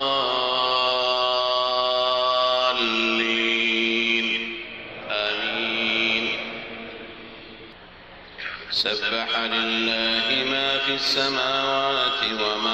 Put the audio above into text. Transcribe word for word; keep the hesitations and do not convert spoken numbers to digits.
سبح لله ما في السماوات وما